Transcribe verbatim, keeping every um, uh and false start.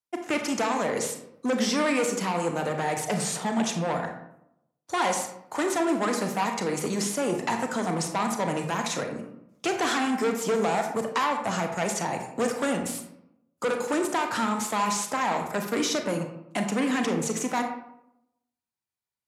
fifty dollars, luxurious Italian leather bags, and so much more. Plus, Quince only works with factories that use safe, ethical, and responsible manufacturing. Get the high-end goods you'll love without the high price tag with Quince. Go to quince.com slash style for free shipping and three hundred sixty-five